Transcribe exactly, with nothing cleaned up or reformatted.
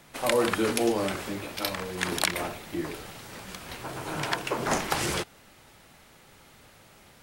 Howard Zibble, and I think Howard is not here.